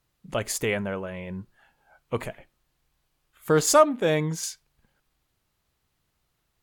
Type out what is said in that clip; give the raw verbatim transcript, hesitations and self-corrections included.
like stay in their lane. Okay. For some things,